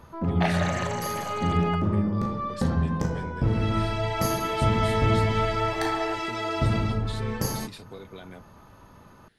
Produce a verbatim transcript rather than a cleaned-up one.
el pues también depende de los, los, los, los, los, los, los, los, los, los, y se puede planear.